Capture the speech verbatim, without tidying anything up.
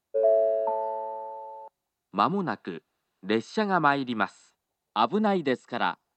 まもなく列車が参ります。危ないですから